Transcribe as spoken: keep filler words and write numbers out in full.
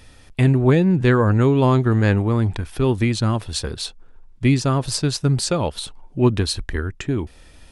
And when there are no longer men willing to fill these offices, these offices themselves will disappear too.